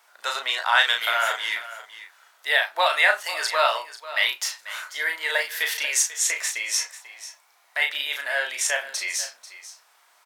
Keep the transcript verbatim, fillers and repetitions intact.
It doesn't mean I'm immune uh, from you. Yeah, well, and the other thing well, as, well, as well, mate, mate, you're in your late fifties, sixties, maybe even early seventies.